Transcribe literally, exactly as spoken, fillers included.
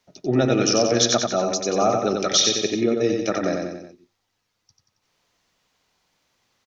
Una de les obres cabdals de l'art del tercer període intermedi.